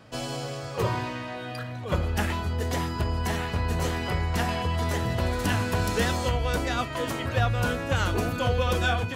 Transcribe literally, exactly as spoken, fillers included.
Lève ton regard que je lui perds un temps. Ouvre ton bonheur que